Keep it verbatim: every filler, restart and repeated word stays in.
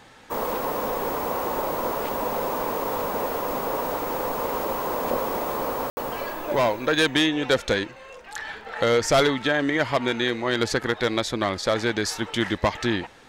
waaw ndaje bi ñu def tey Saliou Dieng mi nga xam ne ni mooy le secrétaire national chargé des structures du parti